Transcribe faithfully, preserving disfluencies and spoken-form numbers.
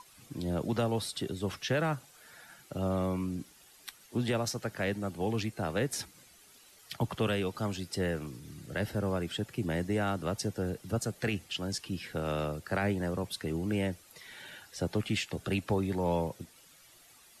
udalosť zo včera. Um, udiala sa taká jedna dôležitá vec, o ktorej okamžite referovali všetky médiá. dvadsaťtri členských uh, krajín Európskej únie sa totiž to pripojilo